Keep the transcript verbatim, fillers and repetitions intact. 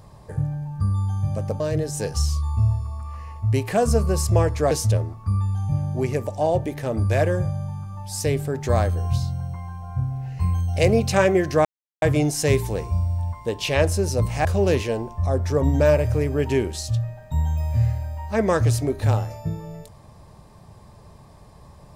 But the line is this. Because of the smart drive system, we have all become better, safer drivers. Anytime you're driving safely, the chances of having a collision are dramatically reduced. I'm Marcus Mukai.